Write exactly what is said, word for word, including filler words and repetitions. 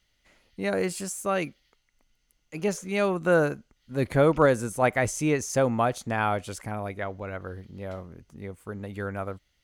You know, it's just like, I guess, you know, the the Cobras, it's like I see it so much now. It's just kind of like, oh, whatever, you know, you know, for you're another